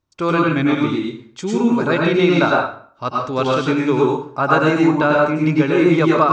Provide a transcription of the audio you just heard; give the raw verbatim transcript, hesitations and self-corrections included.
Restaurant ಮೆನುಲಿ ಚೂರು ವೆರೈಟಿನೇ ಇಲ್ಲ. ಹತ್ತು ವರ್ಷದಿಂದಲೂ ಅದದೇ ಊಟ ತಿಂಡಿಗಳೇ ಇದೆಯಪ್ಪ.